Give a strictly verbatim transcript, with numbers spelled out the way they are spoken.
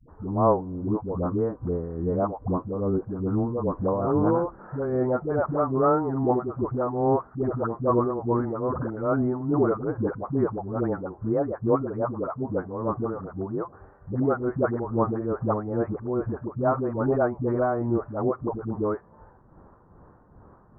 Tomado un grupo también, que llegamos con toda la visión del mundo, con toda la ganas. En Atenas, Fran Durán, en un momento escuchamos Ciencia Gonzalo, nuevo coordinador general y un número tres del Partido Popular en Andalucía y actual delegado de la Junta de Colaboración en Refugio. En una entrevista que hemos mantenido esta mañana y que puedes escuchar de manera íntegra en nuestra web punto es.